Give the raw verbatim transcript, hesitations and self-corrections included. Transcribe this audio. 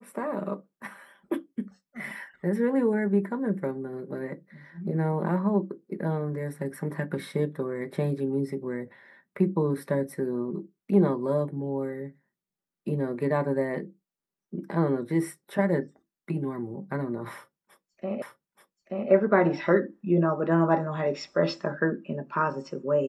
Stop. That's really where it be coming from though, but, Mhm. you know, I hope, um, there's, like, some type of shift or a change in music where people start to, you know, love more, you know, get out of that I don't know, just try to be normal. I don't know. And and everybody's hurt, you know, but don't nobody know how to express the hurt in a positive way.